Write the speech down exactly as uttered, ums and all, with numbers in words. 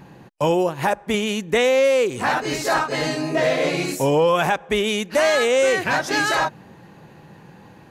Oh, happy day. Happy shopping days. Oh, happy day. Happy, happy shopping